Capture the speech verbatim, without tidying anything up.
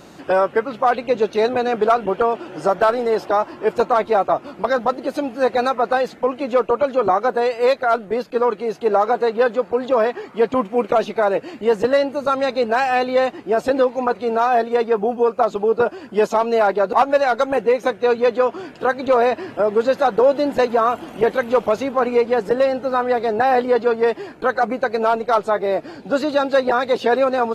Peoples party के जो chairman है बिलाल भुट्टो जरदारी ने इसका इफ्तिताह किया था। मगर बदकिस्मती से कहना पड़ता है इस पुल की जो टोटल जो लागत है एक अरब बीस करोड़ की इसकी लागत है। यह जो पुल जो है ये टूट फूट का शिकार है। ये जिले इंतजामिया की नाअहली है या सिंध हुकूमत की नाअहली है, ये मुंह बोलता सबूत ये सामने आ गया। तो आप मेरे अगम में देख सकते हो ये जो ट्रक जो है गुज़िश्ता दो दिन से यहाँ ये ट्रक जो फंसी पड़ी है, ये जिले इंतजामिया के नाअहली है जो ये ट्रक अभी तक ना निकाल सके। दूसरी जानब से यहाँ के शहरियों ने